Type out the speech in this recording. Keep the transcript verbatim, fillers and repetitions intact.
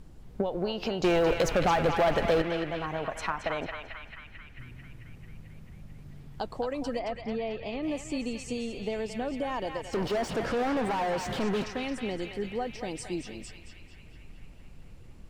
What we can do is provide the blood that they need no matter what's happening. According to the F D A and the C D C, there is no data that suggests the coronavirus can be transmitted through blood transfusions.